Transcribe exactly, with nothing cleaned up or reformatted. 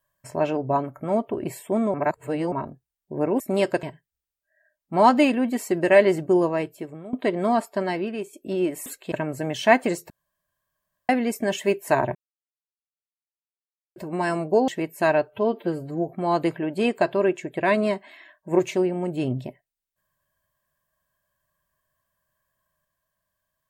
Сложил банкноту и сунул в карман. Выру с некоторыми. Молодые люди собирались было войти внутрь, но остановились и с скорым замешательством ставились на швейцара. В моем голосе швейцара тот из двух молодых людей, который чуть ранее вручил ему деньги.